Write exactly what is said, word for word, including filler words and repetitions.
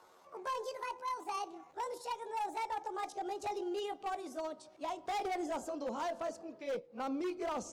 O bandido vai pro Eusébio. Quando chega no Eusébio, automaticamente ele migra pro Horizonte. E a interiorização do raio faz com que, na migração